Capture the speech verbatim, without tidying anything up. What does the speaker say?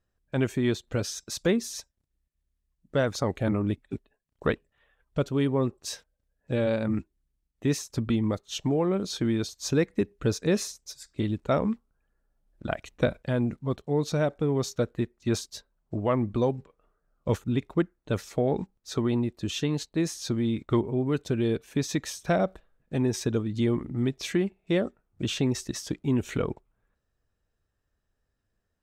And if you just press space, we have some kind of liquid. Great. But we want um, this to be much smaller, so we just select it, press S to scale it down, like that. And what also happened was that it just one blob of liquid that fall. So we need to change this. So we go over to the physics tab, and instead of geometry here, we change this to inflow.